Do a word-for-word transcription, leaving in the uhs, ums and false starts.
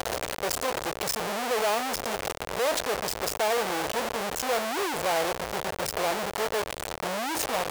postopki, ki so bili v javnosti večkrat izpostavljeni, kjer policija ni izvajala takih preiskovalnih ukrepov, nismo